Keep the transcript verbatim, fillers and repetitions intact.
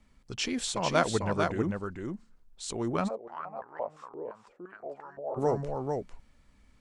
The chief saw that would never do. would never do, so we went up on a rough roof, threw over more rope.